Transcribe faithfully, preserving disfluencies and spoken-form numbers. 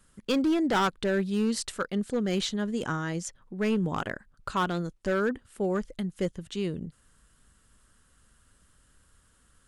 Indian doctor used for inflammation of the eyes rainwater, caught on the third, fourth, and fifth of June.